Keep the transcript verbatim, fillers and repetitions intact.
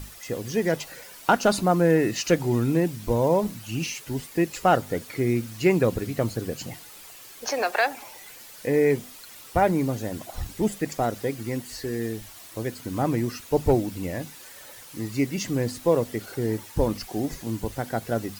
się odżywiać. A czas mamy szczególny, bo dziś tłusty czwartek. Dzień dobry, witam serdecznie. Dzień dobry. Pani Marzeno, tłusty czwartek, więc powiedzmy mamy już popołudnie. Zjedliśmy sporo tych pączków, bo taka tradycja